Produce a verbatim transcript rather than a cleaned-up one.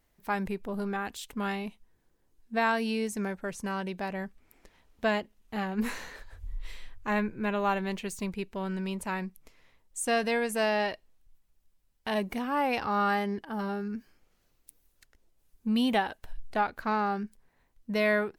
find people who matched my values and my personality better. But um, I met a lot of interesting people in the meantime. So there was a a guy on um, meetup dot com. There